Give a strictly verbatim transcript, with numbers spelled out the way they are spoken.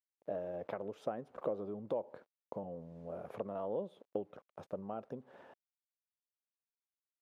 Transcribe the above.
uh, Carlos Sainz, por causa de um toque com uh, Fernando Alonso, outro Aston Martin.